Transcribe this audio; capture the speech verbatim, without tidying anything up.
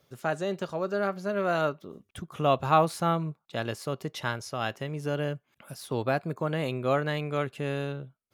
فضای انتخابات داره حرف میزنه و تو کلاب هاوس هم جلسات چند ساعته میذاره و صحبت میکنه، انگار نه انگار که